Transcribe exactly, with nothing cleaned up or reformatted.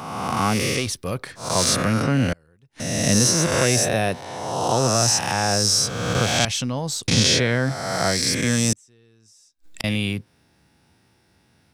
on Facebook called Sprinkler Nerd. And this is a place that all of us as professionals can share our experiences, any